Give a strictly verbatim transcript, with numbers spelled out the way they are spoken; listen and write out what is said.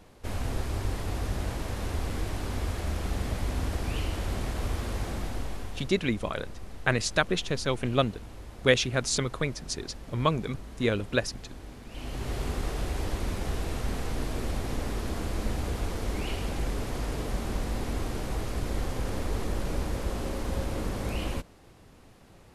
She did leave Ireland and established herself in London, where she had some acquaintances, among them the Earl of Blessington.